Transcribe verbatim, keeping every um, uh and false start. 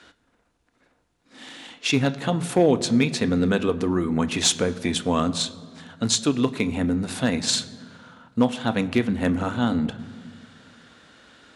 She had come forward to meet him in the middle of the room when she spoke these words, and stood looking him in the face, not having given him her hand.